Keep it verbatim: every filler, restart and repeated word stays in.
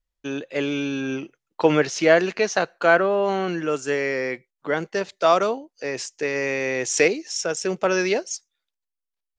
El el comercial que sacaron los de Grand Theft Auto, este, seis, hace un par de días.